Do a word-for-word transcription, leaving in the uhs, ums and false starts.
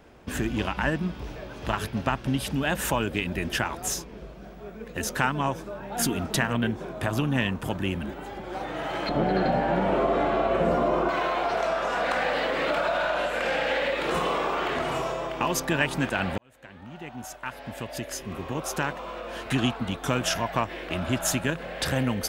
Für ihre Alben brachten B A P nicht nur Erfolge in den Charts. Es kam auch zu internen personellen Problemen. Ausgerechnet an Wolfgang Niedegens achtundvierzigsten Geburtstag gerieten die Kölschrocker in hitzige Trennungs